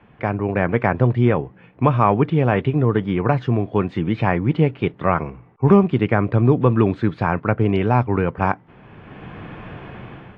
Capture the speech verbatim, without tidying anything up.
การโรงแรมและการท่องเที่ยวมหาวิทยาลัยเทคโนโลยีราชมงคลศรีวิชัยวิทยาเขตตรังร่วมกิจกรรมทำนุบำรุงสืบสานประเพณีลากเรือพระ